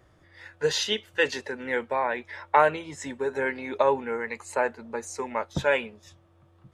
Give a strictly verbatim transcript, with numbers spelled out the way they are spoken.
The sheep fidgeted nearby, uneasy with their new owner and excited by so much change.